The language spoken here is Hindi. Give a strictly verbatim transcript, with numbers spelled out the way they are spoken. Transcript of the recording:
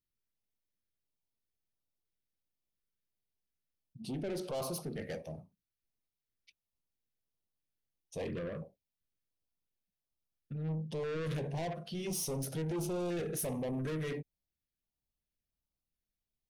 जी, पर इस प्रोसेस को क्या कहता हूँ? सही जवाब। हम्म, तो हिप हॉप की संस्कृति से संबंधित एक